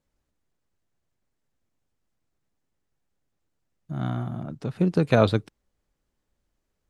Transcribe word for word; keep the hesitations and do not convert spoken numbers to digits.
हाँ, तो फिर तो क्या हो सकता